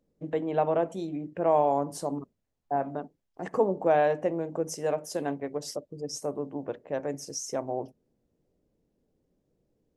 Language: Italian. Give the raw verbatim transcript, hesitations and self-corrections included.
impegni lavorativi, però insomma, eh, beh. E comunque tengo in considerazione anche questo a cui sei stato tu, perché penso che sia molto.